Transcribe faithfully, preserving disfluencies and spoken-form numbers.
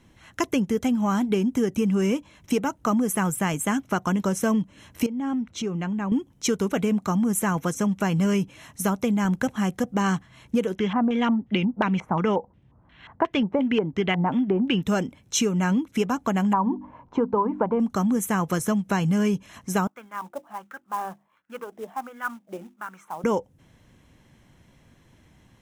Các tỉnh từ Thanh Hóa đến Thừa Thiên Huế, phía Bắc có mưa rào rải rác và có nơi có dông. Phía Nam, chiều nắng nóng, chiều tối và đêm có mưa rào và dông vài nơi. Gió Tây Nam cấp hai, cấp ba, nhiệt độ từ hai mươi lăm đến ba mươi sáu độ. Các tỉnh ven biển từ Đà Nẵng đến Bình Thuận, chiều nắng, phía Bắc có nắng nóng. Chiều tối và đêm có mưa rào và dông vài nơi. Gió Tây Nam cấp hai, cấp ba, nhiệt độ từ hai mươi lăm đến ba mươi sáu độ.